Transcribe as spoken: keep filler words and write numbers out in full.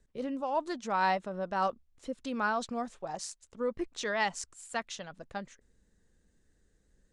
It involved a drive of about fifty miles northwest through a picturesque section of the country.